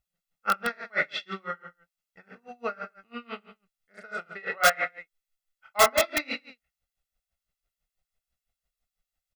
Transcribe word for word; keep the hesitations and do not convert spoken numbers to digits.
I'm not quite sure. And ooh, uh, mm, that doesn't fit right. Or maybe